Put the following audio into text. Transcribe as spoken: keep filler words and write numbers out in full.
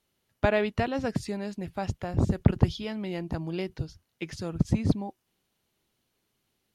Para evitar las acciones nefastas se protegían mediante amuletos, exorcismo